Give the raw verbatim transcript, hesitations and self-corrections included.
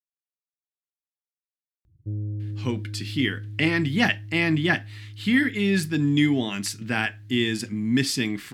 hope to hear. And yet, and yet, here is the nuance that is missing